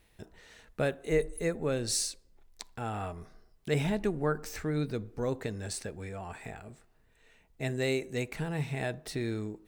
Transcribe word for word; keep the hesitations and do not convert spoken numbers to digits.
But it, it was, um, they had to work through the brokenness that we all have. And they, they kind of had to